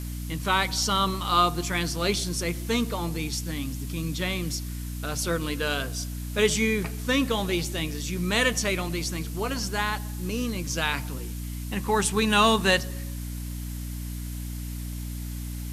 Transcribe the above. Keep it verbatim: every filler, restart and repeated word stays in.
In fact, some of the translations say, think on these things. The King James uh, certainly does. But as you think on these things, as you meditate on these things, what does that mean exactly? And of course, we know that